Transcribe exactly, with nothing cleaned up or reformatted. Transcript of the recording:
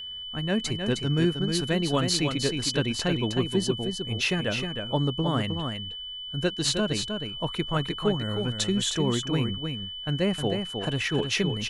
I noted, I noted that the movements that the movements of anyone, of anyone seated at the study, study table, table were visible, visible in shadow, shadow on the blind, on the blind. and that the study, the study occupied, occupied the corner, corner of a two-storied wing, wing, and therefore, and therefore had a short, had a short chimney.